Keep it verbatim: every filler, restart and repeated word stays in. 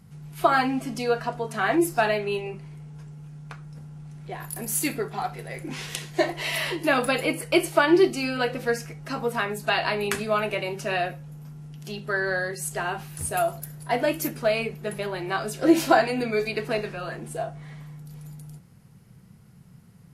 fun to do a couple times, but I mean, yeah, I'm super popular. No, but it's it's fun to do like the first couple times, but I mean, you want to get into deeper stuff, so I'd like to play the villain. That was really fun in the movie to play the villain, so.